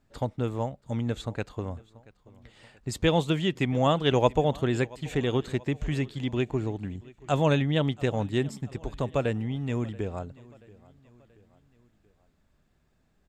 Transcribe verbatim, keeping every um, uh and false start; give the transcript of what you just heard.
trente-neuf ans en mille neuf cent quatre-vingts. L'espérance de vie était moindre et le rapport entre les actifs et les retraités plus équilibré qu'aujourd'hui. Avant la lumière mitterrandienne, ce n'était pourtant pas la nuit néolibérale.